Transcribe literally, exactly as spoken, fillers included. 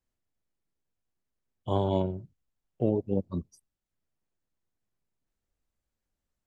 ああ、王道なんです。